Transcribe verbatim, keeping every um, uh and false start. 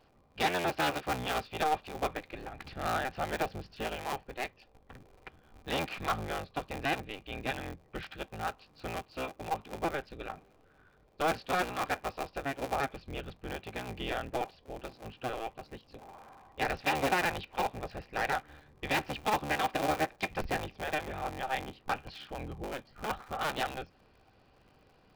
Gerne ist also von hier aus wieder auf die Oberwelt gelangt. Ah, jetzt haben wir das Mysterium aufgedeckt. Link, machen wir uns doch denselben Weg, den Ganon bestritten hat, zunutze, um auf die Oberwelt zu gelangen. Solltest du also noch etwas aus der Welt oberhalb des Meeres benötigen, gehe an Bord des Bootes und steuere auf das Licht zu. Ja, das werden wir leider nicht brauchen. Was heißt leider? Wir werden es nicht brauchen, denn auf der Oberwelt gibt es ja nichts mehr, denn wir haben ja eigentlich alles schon geholt. Wir haben das